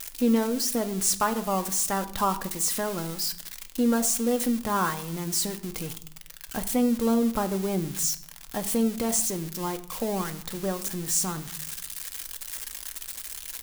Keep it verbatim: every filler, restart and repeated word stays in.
He knows that in spite of all the stout talk of his fellows, he must live and die in uncertainty, a thing blown by the winds, a thing destined like corn to wilt in the sun.